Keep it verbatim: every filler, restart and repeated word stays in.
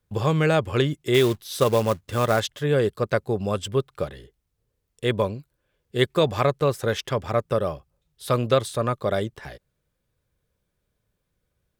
କୁମ୍ଭମେଳା ଭଳି ଏ ଉତ୍ସବ ମଧ୍ୟ ରାଷ୍ଟ୍ରୀୟ ଏକତାକୁ ମଜବୁତ୍ କରେ ଏବଂ 'ଏକ ଭାରତ ଶ୍ରେଷ୍ଠ ଭାରତ'ର ସଂଦର୍ଶନ କରାଇଥାଏ ।